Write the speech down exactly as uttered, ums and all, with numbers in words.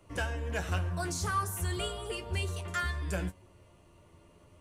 deine Hand und schaust so lieb mich an. Dann